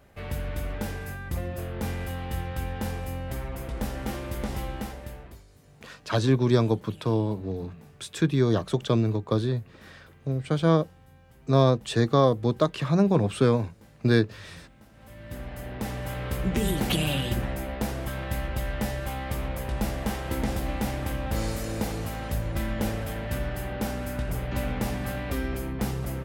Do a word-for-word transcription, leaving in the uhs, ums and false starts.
자질구리한 것부터 뭐 스튜디오 약속 잡는 것까지 어, 샤샤나 제가 뭐 딱히 하는 건 없어요. 근데 B게임